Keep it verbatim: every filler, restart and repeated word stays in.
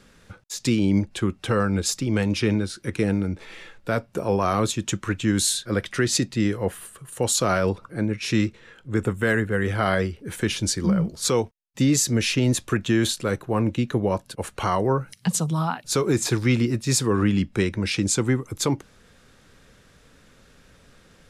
steam to turn a steam engine again, and that allows you to produce electricity of fossil energy with a very, very high efficiency level. Mm. So these machines produced like one gigawatt of power. That's a lot. So it's a really, it is a really big machine. So we at some